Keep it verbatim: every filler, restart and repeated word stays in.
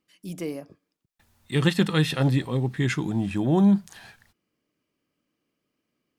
Idee. Ihr richtet euch an die Europäische Union.